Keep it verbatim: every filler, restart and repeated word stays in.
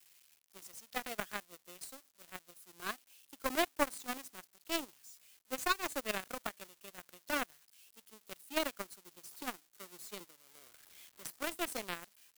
Necesita rebajar de peso, dejar de fumar y comer porciones más pequeñas. Deshágase de la ropa que le queda apretada y que interfiere con su digestión, produciendo dolor. Después de cenar,